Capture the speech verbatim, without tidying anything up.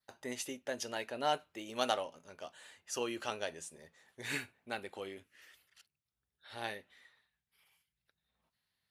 発展していったんじゃないかなって今ならなんかそういう考えですね。なんでこういう、はい。